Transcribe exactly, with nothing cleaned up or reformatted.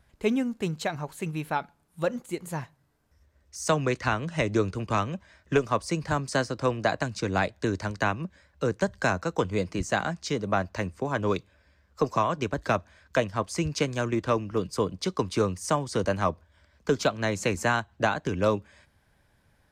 Thế nhưng tình trạng học sinh vi phạm vẫn diễn ra. Sau mấy tháng hè đường thông thoáng, lượng học sinh tham gia giao thông đã tăng trở lại từ tháng tám ở tất cả các quận huyện thị xã trên địa bàn thành phố Hà Nội. Không khó để bắt gặp cảnh học sinh chen nhau lưu thông lộn xộn trước cổng trường sau giờ tan học. Thực trạng này xảy ra đã từ lâu.